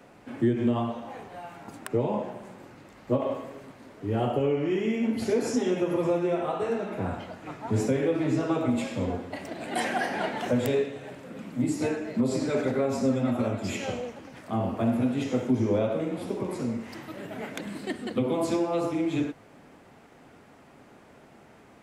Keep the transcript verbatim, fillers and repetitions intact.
Jedna. Jo? No. Ja to vím přesně, že to prozradila Adélka. Vy jste někdo za babičkou. Takže vy jste nositelka krásného jména Františka. Ano, paní Františka Kuřilová, já to vím sto procent. Dokonce u nás vím, že